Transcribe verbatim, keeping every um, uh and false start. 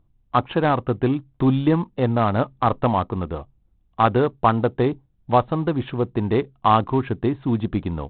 അക്ഷരാർത്ഥത്തിൽ തുല്യം എന്നാണ് അർത്ഥമാക്കുന്നത്. അത് പണ്ടത്തെ വസന്തവിഷുവത്തിന്റെ ആഘോഷത്തെ സൂചിപ്പിക്കുന്നു.